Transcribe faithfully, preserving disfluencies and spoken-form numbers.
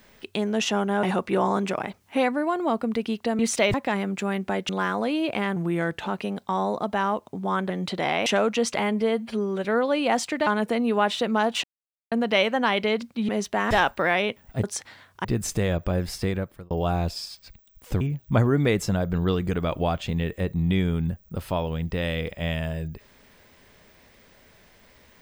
in the show notes. I hope you all enjoy. Hey everyone, welcome to Geekdom You Stay Back. I am joined by Lally, and we are talking all about WandaVision today. The show just ended literally yesterday. Jonathan, you watched it much in the day than I did. You is back up, right? I, Let's, I did stay up. I've stayed up for the last three. My roommates and I have been really good about watching it at noon the following day, and